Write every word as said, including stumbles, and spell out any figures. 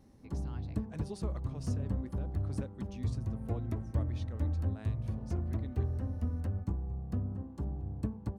Exciting. And there's also a cost saving with that because that reduces the volume of rubbish going to landfill. So if we can